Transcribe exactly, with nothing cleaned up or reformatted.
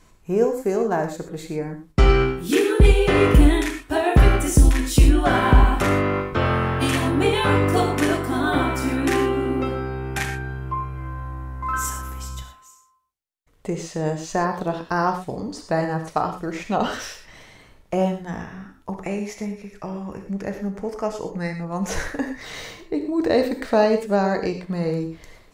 Heel veel luisterplezier! Unique and perfect is what you are. Your miracle will come true. Sophie's Choice. Het is uh, zaterdagavond, bijna twaalf uur 's nachts. En uh, opeens denk ik, oh, ik moet even een podcast opnemen, want ik moet even kwijt waar ik mee